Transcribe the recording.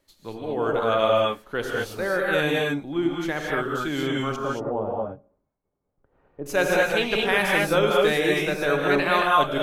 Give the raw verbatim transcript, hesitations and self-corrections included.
the Lord of Christmas. There in Luke chapter two, verse number one. It says, "And it came to pass in those days that there went out a